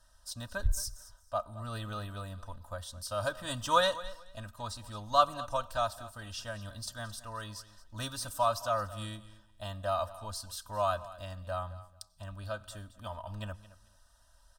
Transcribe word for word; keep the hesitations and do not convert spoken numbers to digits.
snippets, but really, really, really important questions. So I hope you enjoy it. And of course, if you're loving the podcast, feel free to share in your Instagram stories, leave us a five-star review, and uh, of course, subscribe. And um, and we hope to, you know, I'm going to